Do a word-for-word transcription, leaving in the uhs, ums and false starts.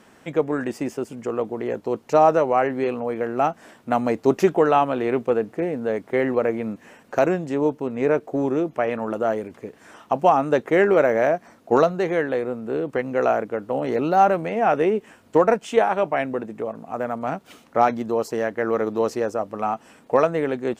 Communicable diseases சொல்லக்கூடிய தொற்றாத வாழ்வியல் நோய்கள்லாம் நம்மை தொற்றிக்கொள்ளாமல் இருப்பதற்கு இந்த கேழ்வரகின் கருஞ்சிவப்பு நிறக்கூறு பயனுள்ளதாக இருக்குது. அப்போ அந்த கேழ்வரகை குழந்தைகளில் இருந்து பெண்களாக இருக்கட்டும் எல்லாருமே அதை தொடர்ச்சியாக பயன்படுத்திட்டு வரணும். அதை நம்ம ராகி தோசையாக கேழ்வரகு தோசையாக சாப்பிட்லாம். குழந்தைகளுக்கு